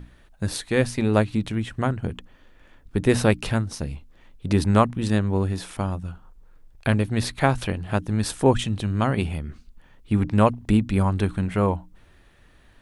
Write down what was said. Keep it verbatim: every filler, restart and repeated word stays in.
and is scarcely likely to reach manhood. But this I can say, he does not resemble his father. And if Miss Catherine had the misfortune to marry him, he would not be beyond her control.